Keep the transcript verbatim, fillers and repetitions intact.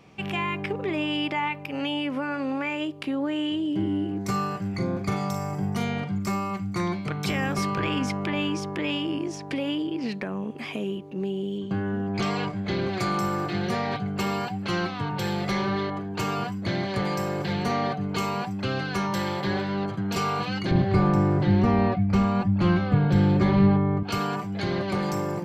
I can bleed, I can even make you weep. But just please, please, please, please don't hate me.